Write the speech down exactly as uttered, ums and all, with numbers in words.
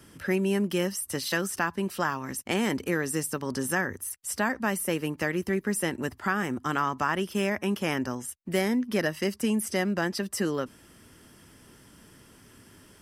premium gifts to show-stopping flowers, and irresistible desserts. Start by saving thirty-three percent with Prime on all body care and candles. Then get a fifteen-stem bunch of tulips.